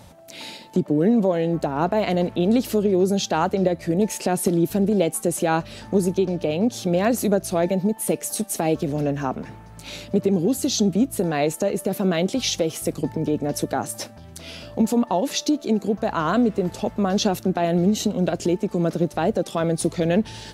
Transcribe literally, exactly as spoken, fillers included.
Die Bullen wollen dabei einen ähnlich furiosen Start in der Königsklasse liefern wie letztes Jahr, wo sie gegen Genk mehr als überzeugend mit sechs zu zwei gewonnen haben. Mit dem russischen Vizemeister ist der vermeintlich schwächste Gruppengegner zu Gast. Um vom Aufstieg in Gruppe A mit den Top-Mannschaften Bayern München und Atletico Madrid weiterträumen zu können,